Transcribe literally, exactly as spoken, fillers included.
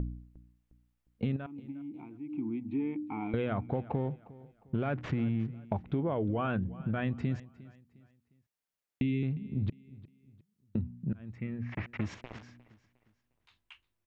Nnamdi Azikiwe jẹ́ ààrẹ àkọ́kọ́ láti October first nineteen sixty sí nineteen sixty-six.